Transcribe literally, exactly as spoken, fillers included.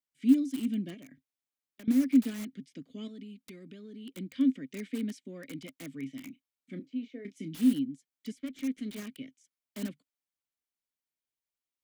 feels even better. American Giant puts the quality, durability, and comfort they're famous for into everything, from t-shirts and jeans to sweatshirts and jackets, and of